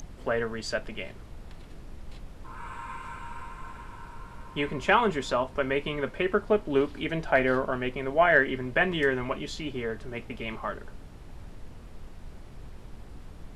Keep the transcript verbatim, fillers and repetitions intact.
Play to reset the game. You can challenge yourself by making the paperclip loop even tighter or making the wire even bendier than what you see here to make the game harder.